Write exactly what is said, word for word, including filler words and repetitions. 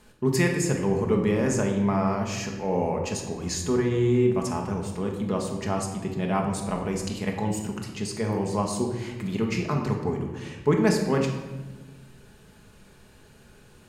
Lucie, ty se dlouhodobě zajímáš o českou historii dvacátého století, byla součástí teď nedávno zpravodajských rekonstrukcí Českého rozhlasu k výročí Antropoidu. Pojďme společně...